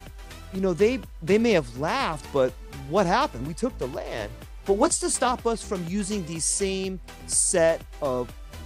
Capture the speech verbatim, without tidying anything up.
you know, they, they may have laughed, but what happened? We took the land. But what's to stop us from using these same set of